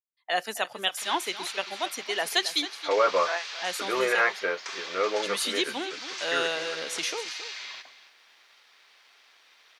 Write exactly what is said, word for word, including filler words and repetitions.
Elle a fait sa première séance, elle était super contente, c'était la seule fille. However, civilian access is no longer permitted. Je me suis dit, bon, euh, c'est chaud.